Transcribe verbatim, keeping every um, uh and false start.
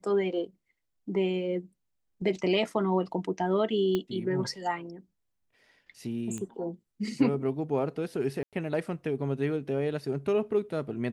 del, de, del teléfono o el computador y, y Sí, luego po. se daña. Así Sí, que, yo me preocupo harto de eso. Es que en el iPhone, te- como te digo, te vaya la segunda. En todos los productos de Apple,